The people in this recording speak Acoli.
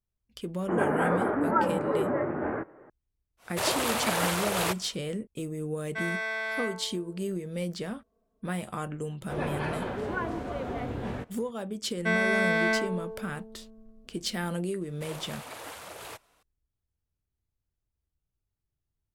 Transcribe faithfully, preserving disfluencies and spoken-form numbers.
ki bot lareme akele acel cano yobe dichiel i wi wadi ka ocibogi i wi meja ma i ot lum pa mine. Buk abicel ma rangigi tye mapat kicanogi i wi meja.